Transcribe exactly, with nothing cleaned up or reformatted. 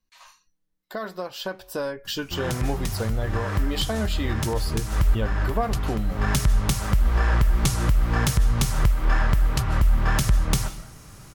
Każda szepce, krzyczy, mówi co innego i mieszają się ich głosy jak gwar tłumu.